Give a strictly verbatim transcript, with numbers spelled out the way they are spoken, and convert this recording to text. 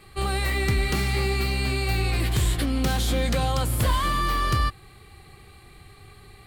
Мы, наши голоса.